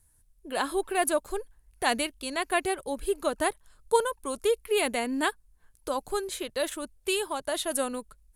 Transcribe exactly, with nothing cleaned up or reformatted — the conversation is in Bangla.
গ্রাহকরা যখন তাদের কেনাকাটার অভিজ্ঞতার কোনও প্রতিক্রিয়া দেন না, তখন সেটা সত্যিই হতাশাজনক।